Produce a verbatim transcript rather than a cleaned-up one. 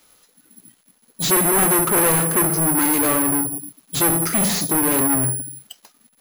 J'ai moins de colère que vous, my lord, j'ai plus de haine.